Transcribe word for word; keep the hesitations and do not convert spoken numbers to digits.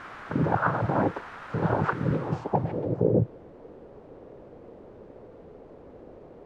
an der Arbeit laufen.